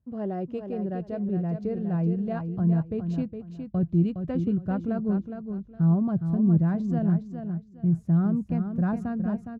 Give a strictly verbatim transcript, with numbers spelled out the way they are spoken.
भलायकी केंद्राच्या बिलाचेर लायिल्ल्या अनपेक्षीत अतिरिक्त शुल्काक लागून हांव मातसो निराश जाला। हें सामकें त्रासांत घाल।